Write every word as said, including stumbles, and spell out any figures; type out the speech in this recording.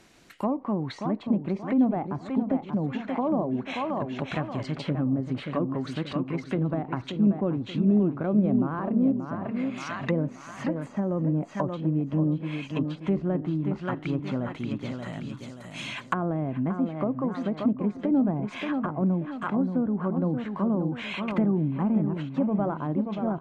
Školkou slečny Crispinové a skutečnou školou, popravdě řečeno mezi školkou slečny Crispinové a čímkoliv jiným, kromě Márnice, byl srdcelomně očividný i čtyřletým a pětiletým dětem. Ale mezi školkou slečny Crispinové a onou pozoruhodnou školou, kterou Mary navštěvovala a líčila